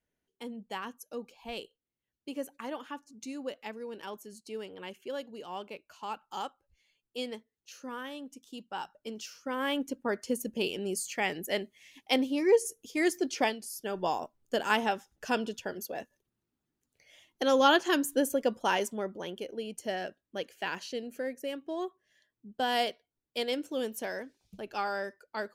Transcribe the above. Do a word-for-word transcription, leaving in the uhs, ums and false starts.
And that's okay, because I don't have to do what everyone else is doing. And I feel like we all get caught up in trying to keep up and trying to participate in these trends. And and here's here's the trend snowball that I have come to terms with. And a lot of times this like applies more blanketly to like fashion, for example, but an influencer, like our our